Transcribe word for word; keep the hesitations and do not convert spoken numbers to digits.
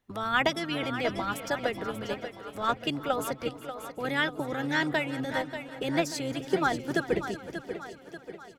വാടക വീടിന്റെ master ബെഡ്റൂമിലെ walk-in ക്ലോസറ്റിൽ ഒരാൾക്ക് ഉറങ്ങാൻ കഴിയുന്നത് എന്നെ ശരിക്കും അത്ഭുതപ്പെടുത്തി.